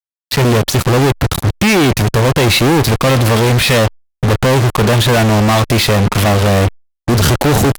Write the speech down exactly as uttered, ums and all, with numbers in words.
של פסיכולוגיה התפתחותית ותורות האישיות וכל הדברים שבפרק הקודם שלנו אמרתי שהם כבר הודחקו חוץ